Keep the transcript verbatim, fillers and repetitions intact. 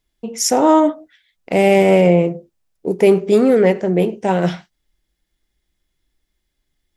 Só é, o tempinho, né, também tá.